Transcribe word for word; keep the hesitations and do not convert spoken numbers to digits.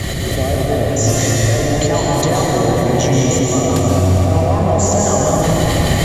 Five minutes. Count downward as you move. Alarm will sound.